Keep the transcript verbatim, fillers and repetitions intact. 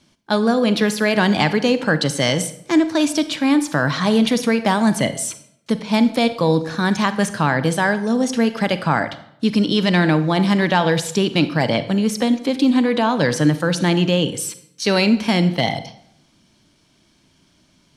a low interest rate on everyday purchases, and a place to transfer high interest rate balances. The PenFed Gold Contactless Card is our lowest rate credit card. You can even earn a one hundred dollars statement credit when you spend fifteen hundred dollars in the first ninety days. Join PenFed.